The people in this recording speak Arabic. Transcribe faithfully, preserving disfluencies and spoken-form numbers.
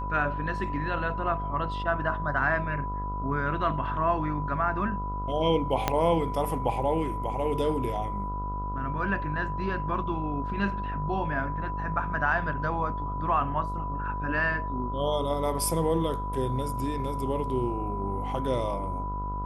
ففي الناس الجديده اللي هي طالعه في حوارات الشعب ده احمد عامر ورضا البحراوي والجماعه دول. اه والبحراوي، انت عارف البحراوي البحراوي دولي يا عم. ما انا بقول لك الناس ديت برضو في ناس بتحبهم، يعني في ناس بتحب احمد عامر دوت وحضوره على المسرح والحفلات و... اه لا لا، بس انا بقول لك الناس دي الناس دي برضو حاجة